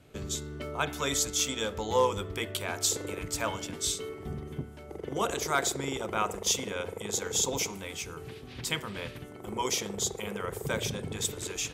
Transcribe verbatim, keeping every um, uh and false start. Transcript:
I'd place the cheetah below the big cats in intelligence. What attracts me about the cheetah is their social nature, temperament, emotions, and their affectionate disposition.